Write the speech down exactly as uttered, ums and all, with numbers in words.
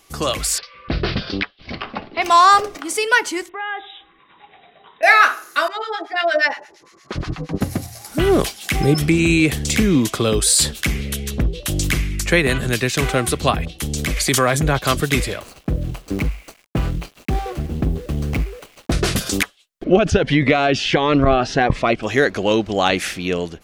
Close. Hey, Mom, you seen my toothbrush? Yeah, I'm almost done with it. Oh, maybe too close. Trade in and additional terms apply. See Verizon dot com for details. What's up, you guys? Sean Ross at Fightful here at Globe Life Field.